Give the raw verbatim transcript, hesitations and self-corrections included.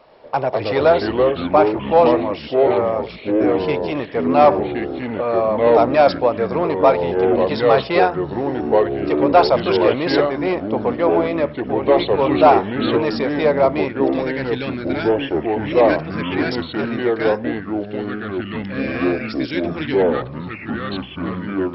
Αναταχύλας. Υπάρχει ο κόσμος στην περιοχή εκείνη Τυρνάβου, Ποταμιάς που αντεδρούν, υπάρχει η κοινωνική συμμαχία και κοντά σε αυτούς και εμείς, επειδή το χωριό μου είναι πολύ κοντά, είναι σε ευθεία γραμμή δώδεκα χιλιόμετρα, είναι κάτι που θα επηρεάσει αρνητικά στη ζωή του χωριού.